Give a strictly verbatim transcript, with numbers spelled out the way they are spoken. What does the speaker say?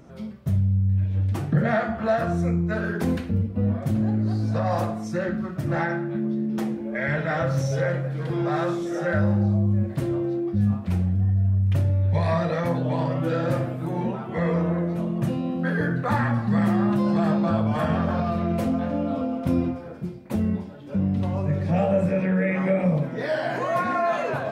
That blessed day, thought sacred night, and I said to myself, what a wonderful world. Ba, ba, ba, ba, ba. The colors of the rainbow. Yeah.